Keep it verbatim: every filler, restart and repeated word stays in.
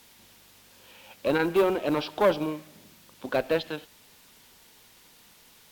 εναντίον ενός κόσμου που κατέστρεφε